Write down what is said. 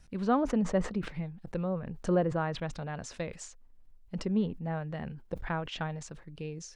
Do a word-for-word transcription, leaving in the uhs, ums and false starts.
It was almost a necessity for him, at the moment, to let his eyes rest on Anna's face, and to meet, now and then, the proud shyness of her gaze.